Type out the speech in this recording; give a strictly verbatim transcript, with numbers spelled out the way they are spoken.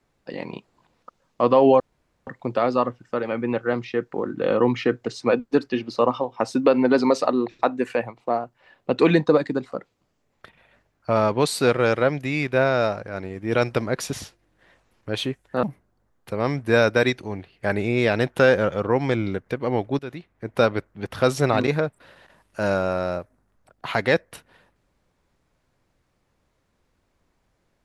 يعني ادور. كنت عايز اعرف الفرق ما بين الرام شيب والروم شيب، بس ما قدرتش بصراحة، وحسيت بقى ان لازم اسأل حد فاهم. فما تقول لي انت بقى كده الفرق. آه بص، الر- الرام دي ده يعني دي راندوم اكسس. ماشي. ها. تمام. ده ده ريد اونلي. يعني ايه؟ يعني انت الروم اللي بتبقى موجودة دي انت بت بتخزن مم. عليها آه حاجات